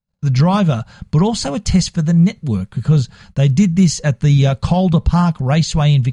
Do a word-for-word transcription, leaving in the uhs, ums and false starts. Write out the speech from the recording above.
the driver, but also a test for the network, because they did this at the uh, Calder Park Raceway in Victoria.